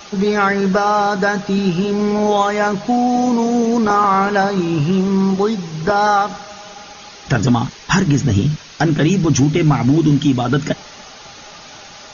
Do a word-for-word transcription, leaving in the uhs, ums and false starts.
بعبادتهم ويكونون عليهم ضدا। तर्जमा, हरगिज नहीं, अनकरीब वो झूठे माबूद उनकी इबादत कर